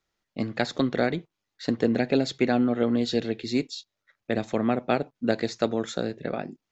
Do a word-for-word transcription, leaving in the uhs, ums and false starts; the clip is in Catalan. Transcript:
En cas contrari, s'entendrà que l'aspirant no reuneix els requisits per a formar part d'aquesta borsa de treball.